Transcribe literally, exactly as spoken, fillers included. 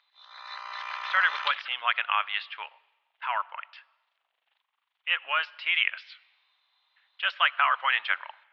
We started with what seemed like an obvious tool, PowerPoint. It was tedious, just like PowerPoint in general.